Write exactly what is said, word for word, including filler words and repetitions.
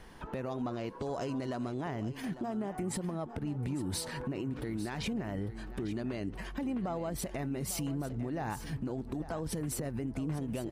Pero ang mga ito ay nalamangan nga natin sa mga previews na international tournament. Halimbawa sa M S C Magmula noong two thousand seventeen hanggang